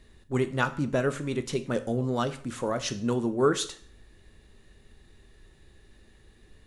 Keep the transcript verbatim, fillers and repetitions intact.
Would it not be better for me to take my own life before I should know the worst?